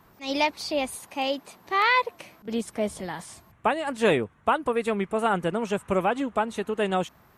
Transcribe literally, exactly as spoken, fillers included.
Najlepszy jest skatepark. Blisko jest las. Panie Andrzeju, pan powiedział mi poza anteną, że wprowadził pan się tutaj na oś...